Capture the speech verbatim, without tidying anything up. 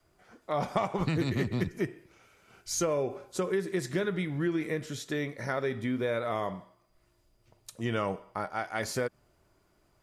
Um, so so it's, it's going to be really interesting how they do that. Um, you know, I, I, I said